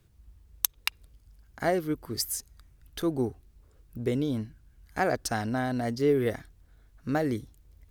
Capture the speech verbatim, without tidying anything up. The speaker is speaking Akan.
Ivory Coast, Togo, Benin, Alatan na Nigeria, Mali,